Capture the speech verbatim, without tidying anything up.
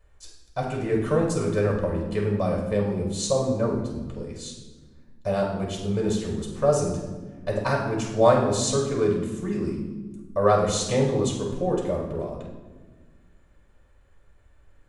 After the occurrence of a dinner party given by a family of some note in the place, and at which the minister was present, and at which wine was circulated freely, a rather scandalous report got abroad.